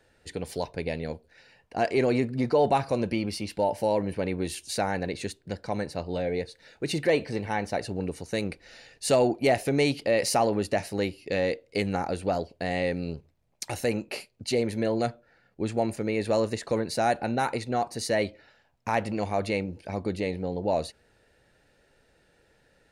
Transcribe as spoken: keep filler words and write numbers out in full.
he's going to flop again, you know. Uh, you know, you, you go back on the B B C Sport forums when he was signed, and it's just, the comments are hilarious, which is great because in hindsight it's a wonderful thing. So yeah, for me, uh, Salah was definitely uh, in that as well. Um, I think James Milner was one for me as well of this current side, and that is not to say I didn't know how James how good James Milner was.